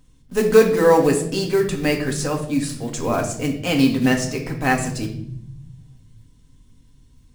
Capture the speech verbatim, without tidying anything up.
The good girl was eager to make herself useful to us in any domestic capacity.